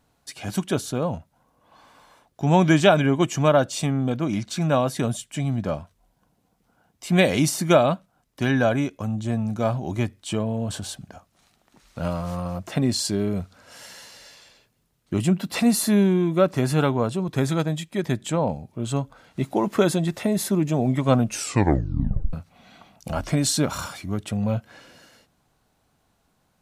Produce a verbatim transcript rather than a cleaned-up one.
계속 잤어요. 구멍 되지 않으려고 주말 아침에도 일찍 나와서 연습 중입니다. 팀의 에이스가 될 날이 언젠가 오겠죠. 하셨습니다. 아, 테니스. 요즘 또 테니스가 대세라고 하죠. 뭐 대세가 된 지 꽤 됐죠. 그래서 이 골프에서 이제 테니스로 좀 옮겨가는 추세로. 아, 테니스. 아, 이거 정말